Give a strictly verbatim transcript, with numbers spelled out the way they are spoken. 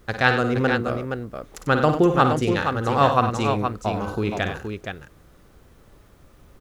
อาการตอนนี้มันตอนนี้มันแบบมันต้องพูดความจริงอ่ะมันต้องเอาความจริงออกมาคุยกันคุยกัน